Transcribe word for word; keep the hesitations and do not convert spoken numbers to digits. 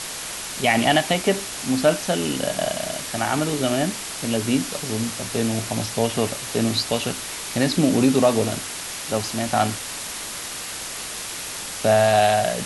يعني انا فاكر مسلسل آه، كان عمله زمان، كان لذيذ، اظن في ألفين وخمستاشر ألفين وستاشر، كان اسمه اريد رجلا، لو سمعت عنه. ف